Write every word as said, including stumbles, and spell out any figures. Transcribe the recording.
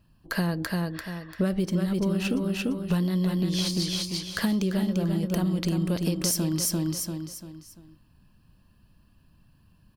mukaaga babiri n'aboojo bana n'abaishiki kandi bana bamweta Murindwa Edison.